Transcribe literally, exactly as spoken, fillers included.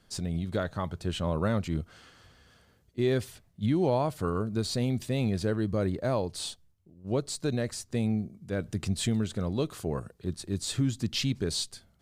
listening, you've got competition all around you. If you offer the same thing as everybody else, what's the next thing that the consumer is going to look for? It's it's who's the cheapest